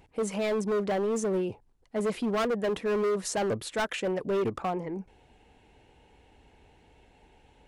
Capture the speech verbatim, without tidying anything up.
His hands moved uneasily, as if he wanted them to remove some obstruction that weighed upon him.